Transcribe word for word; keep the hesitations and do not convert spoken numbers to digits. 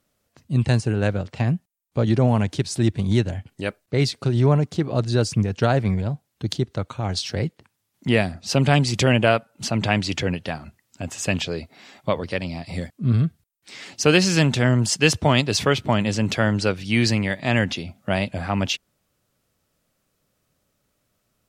intensity level ten, but you don't want to keep sleeping either. Yep. Basically, you want to keep adjusting the driving wheel to keep the car straight. Yeah. Sometimes you turn it up, sometimes you turn it down. That's essentially what we're getting at here. Mm-hmm. So this is in terms, this point, this first point is in terms of using your energy, right? Of how much